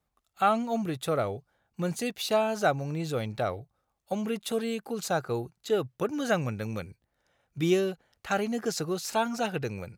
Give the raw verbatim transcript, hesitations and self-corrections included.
आं अमृतसराव मोनसे फिसा जामुंनि जइन्टआव अमृतसरी कुलचाखौ जोबोद मोजां मोनदोंमोन। बेयो थारैनो गोसोखौ स्रां जाहोदोंमोन।